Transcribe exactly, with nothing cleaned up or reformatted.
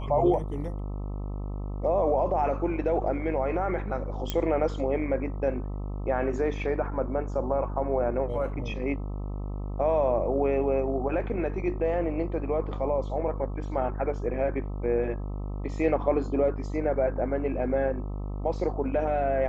فهو الموضوع كلها. اه وقضى على كل ده وامنه. اي نعم احنا خسرنا ناس مهمه جدا، يعني زي الشهيد احمد منسي الله يرحمه، يعني الله هو اكيد يرحمه. شهيد. اه و و ولكن نتيجه ده يعني ان انت دلوقتي خلاص عمرك ما بتسمع عن حدث ارهابي في في سينا خالص. دلوقتي سينا بقت امان الامان، مصر كلها